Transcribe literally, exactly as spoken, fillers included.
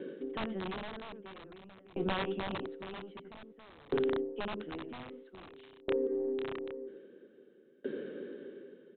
such as the owner of the arena is making its way to consoles, including Switch.